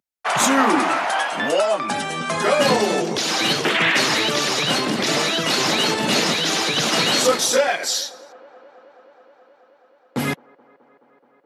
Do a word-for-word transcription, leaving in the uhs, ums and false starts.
two, one, go! Success!